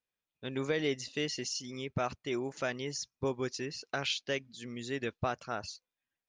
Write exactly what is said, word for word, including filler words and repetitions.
Le nouvel édifice est signé par Theophannis Bobotis, architecte du musée de Patras.